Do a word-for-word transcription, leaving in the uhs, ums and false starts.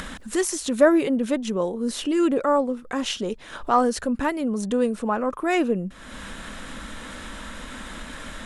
This is the very individual who slew the Earl of Ashley while his companion was doing for my Lord Craven.